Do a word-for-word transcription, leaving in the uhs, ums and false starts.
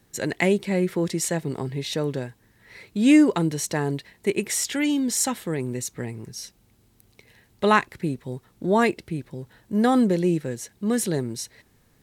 an A K forty-seven on his shoulder. You understand the extreme suffering this brings. Black people, white people, non-believers, Muslims,